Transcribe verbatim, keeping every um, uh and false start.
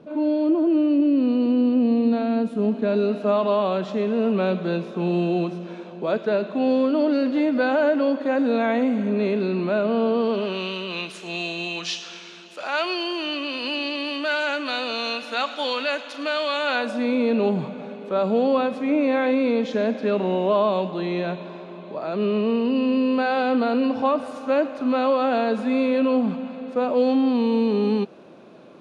يكون الناس كالفراش المبثوث وتكون الجبال كالعهن المنفوش فأما من ثقلت موازينه فهو في عيشة راضية وأما من خفت موازينه فأم